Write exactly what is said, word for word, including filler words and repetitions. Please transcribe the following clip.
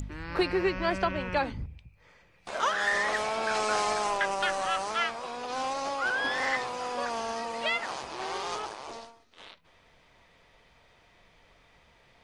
Quick, quick, quick, no stopping, go.